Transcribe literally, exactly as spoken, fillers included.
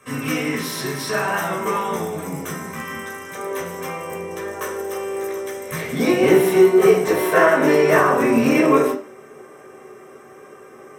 Years since I roamed. If you need to find me, I'll be here with